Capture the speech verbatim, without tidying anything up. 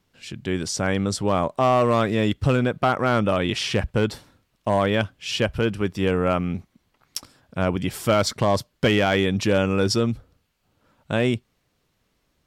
Should do the same as well. All right, yeah, you're pulling it back round, are you, Shepherd? Are you, Shepherd, with your um, uh, with your first class B A in journalism? Hey,